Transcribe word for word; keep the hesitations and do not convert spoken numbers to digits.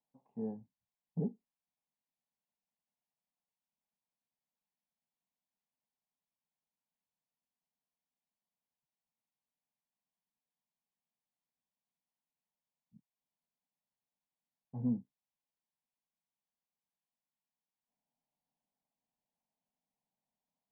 OK. Oui. Mmh mh.